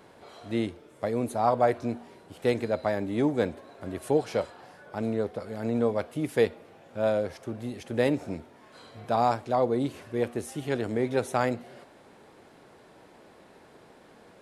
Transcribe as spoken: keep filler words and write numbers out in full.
die bei uns arbeiten. Ich denke dabei an die Jugend, an die Forscher, an innovative äh, Studi- Studenten. Da glaube ich, wird es sicherlich möglich sein,